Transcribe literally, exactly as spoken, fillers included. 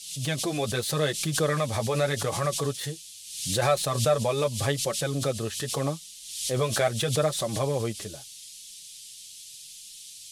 ଆଜ୍ଞାକୁ ମୋ ଦେଶର ଏକୀକରଣ ଭାବନାରେ ଗ୍ରହଣ କରୁଛି, ଯାହା ସର୍ଦ୍ଦାର ବଲ୍ଲଭ ଭାଇ ପଟେଲଙ୍କ ଦୃଷ୍ଟିକୋଣ ଏବଂ କାର୍ଯ୍ୟ ଦ୍ୱାରା ସମ୍ଭବ ହୋଇଥିଲା।